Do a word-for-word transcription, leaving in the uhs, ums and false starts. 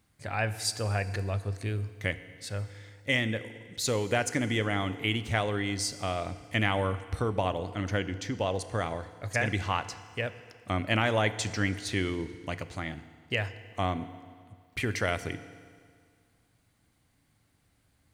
I've still had good luck with goo. Okay. So, and so that's going to be around eighty calories uh, an hour per bottle. I'm going to try to do two bottles per hour. Okay. It's going to be hot. Yep. Um, and I like to drink to like a plan. Yeah. Um, pure triathlete.